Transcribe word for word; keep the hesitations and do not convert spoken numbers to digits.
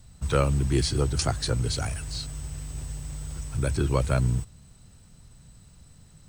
on the basis of the facts and the science. And that is what I'm